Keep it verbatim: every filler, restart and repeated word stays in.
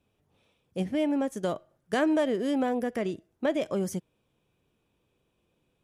エフエム 松戸頑張るウーマン係までお寄せ